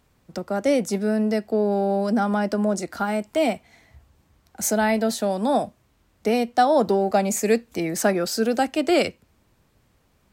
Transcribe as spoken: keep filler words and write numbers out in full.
とかで自分でこう名前と文字変えてスライドショーのデータを動画にするっていう作業をするだけで